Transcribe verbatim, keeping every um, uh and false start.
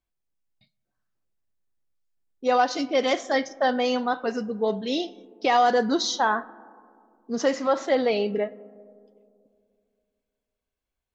E eu acho interessante também uma coisa do Goblin, que é a hora do chá. Não sei se você lembra.